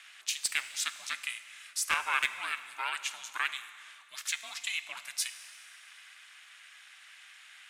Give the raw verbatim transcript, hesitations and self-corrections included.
v čínském úseku řeky stává regulérní válečnou zbraní, už připouštějí politici.